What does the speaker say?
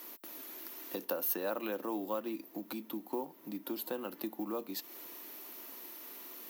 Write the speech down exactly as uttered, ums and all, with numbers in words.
eta zeharlerro ugari ukituko dituzten artikuluak izan.